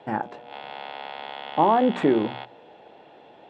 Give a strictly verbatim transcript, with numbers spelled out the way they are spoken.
at onto